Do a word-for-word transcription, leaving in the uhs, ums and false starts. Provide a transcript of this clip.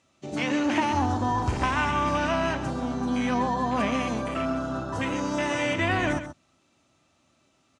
You have all power in your hand.